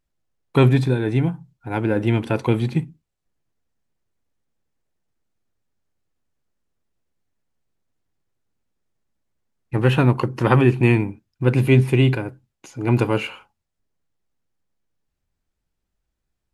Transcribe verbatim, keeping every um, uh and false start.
كول اوف ديوتي القديمه، الالعاب القديمه بتاعت كول اوف ديوتي. يا باشا انا كنت بحب الاثنين، باتل فيلد ثلاثة كانت جامده فشخ.